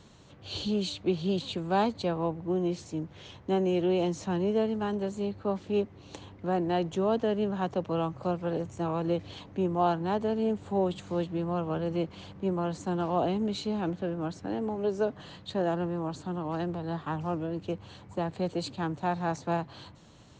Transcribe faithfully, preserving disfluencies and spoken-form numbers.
هیچ به هیچ وجه جوابگو نیستیم. نه نیروی انسانی داریم اندازه کافی و نه جا داریم و حتی برانکار برای نقل بیمار نداریم. فوج فوج بیمار وارد بیمارستان قائم میشه، همینطور بیمارستان امام رضا. شاید الان بیمارستان قائم بله هر حال برای که ظرفیتش کمتر هست و